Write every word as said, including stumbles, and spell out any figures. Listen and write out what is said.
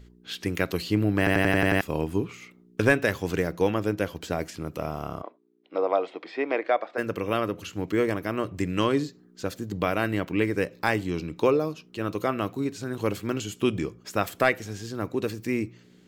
στην κατοχή μου με μεθόδους. Δεν τα έχω βρει ακόμα, δεν τα έχω ψάξει να τα, να τα βάλω στο πι σι. Μερικά από αυτά είναι τα προγράμματα που χρησιμοποιώ για να κάνω denoise σε αυτή την παράνοια που λέγεται Άγιος Νικόλαος και να το κάνω να ακούγεται σαν ηχογραφημένο σε στούντιο. Στα αυτάκια σας εσείς να ακούτε αυτή τη